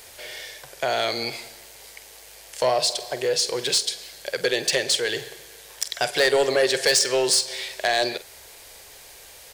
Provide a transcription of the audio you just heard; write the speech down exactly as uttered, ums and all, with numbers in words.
um, fast, I guess, or just a bit intense, really. I've played all the major festivals, and